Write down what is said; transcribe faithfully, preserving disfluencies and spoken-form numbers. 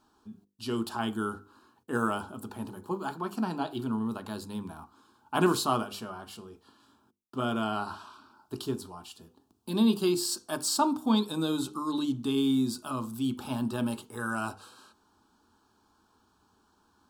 Joe Tiger era of the pandemic. Why, why can I not even remember that guy's name now? I never saw that show, actually. But uh, the kids watched it. In any case, at some point in those early days of the pandemic era,